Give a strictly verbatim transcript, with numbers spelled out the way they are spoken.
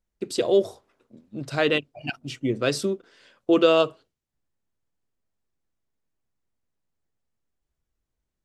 Gibt es ja auch einen Teil, der in Weihnachten spielt, weißt du? Oder